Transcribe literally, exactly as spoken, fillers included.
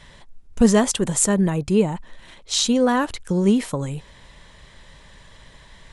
Possessed with a sudden idea, she laughed gleefully.